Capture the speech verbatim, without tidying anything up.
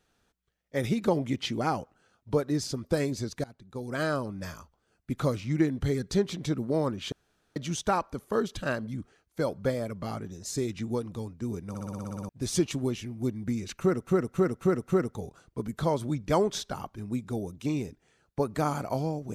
And he going to get you out. But there's some things that's got to go down now because you didn't pay attention to the warning shot. You stopped the first time you felt bad about it and said you wasn't going to do it. No, no, no, the situation wouldn't be as critical, critical, critical, critical, critical. But because we don't stop and we go again, but God always